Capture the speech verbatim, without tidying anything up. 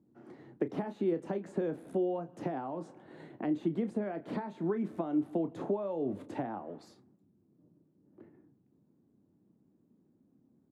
The cashier takes her four towels and she gives her a cash refund for twelve towels.